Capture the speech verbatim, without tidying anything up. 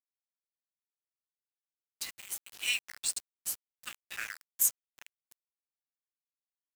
to these behaviors, to these thought patterns.